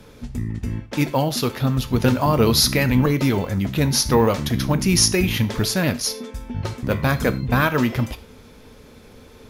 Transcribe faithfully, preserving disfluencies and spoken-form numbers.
It also comes with an auto-scanning radio and you can store up to twenty station presets. The backup battery comp